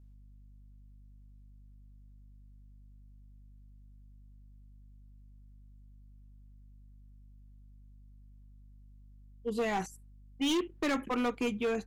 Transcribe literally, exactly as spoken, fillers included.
O sea, sí, pero por lo que yo